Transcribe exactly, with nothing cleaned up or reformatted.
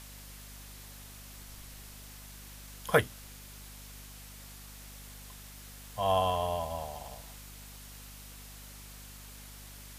はい。あ